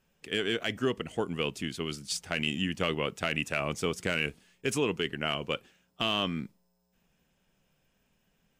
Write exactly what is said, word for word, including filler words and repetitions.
I grew up in Hortonville too, so it was just tiny. You talk about tiny town, so it's kind of it's a little bigger now, but um,